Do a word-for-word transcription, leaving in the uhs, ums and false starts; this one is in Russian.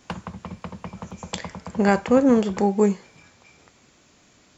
готовим с бубой